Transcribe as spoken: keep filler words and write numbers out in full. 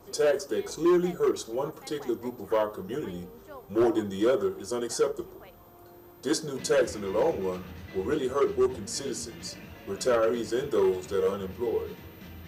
tax that clearly hurts one particular group of our community more than the other is unacceptable. This new tax in the long run will really hurt working citizens, retirees, and those that are unemployed.